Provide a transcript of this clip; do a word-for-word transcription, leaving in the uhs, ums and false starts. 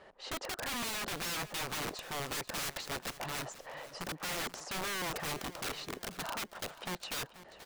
She took her mind away with her roots from the recollection of the past to the bright, serene contemplation of the hopeful future.